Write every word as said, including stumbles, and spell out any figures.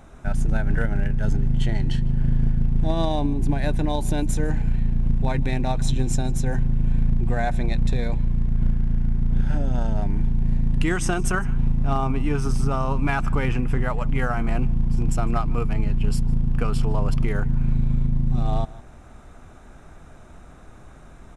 Since I haven't driven it, it doesn't change. Um, it's my ethanol sensor, wideband oxygen sensor. I'm graphing it too. Um, gear sensor. Um, it uses a math equation to figure out what gear I'm in. Since I'm not moving, it just goes to the lowest gear. Uh,